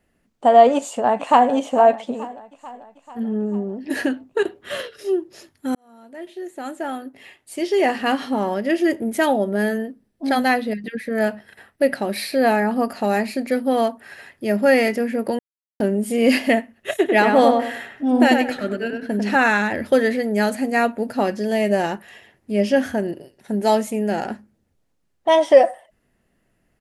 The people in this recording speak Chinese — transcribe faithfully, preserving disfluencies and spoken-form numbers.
大家一起来看，一起来评。嗯，啊，但是想想，其实也还好。就是你像我们上嗯大学，就是会考试啊，然后考完试之后也会就是公成绩，然后然后，嗯，那你考的很差，或者是你要参加补考之类的，也是很很糟心的。但是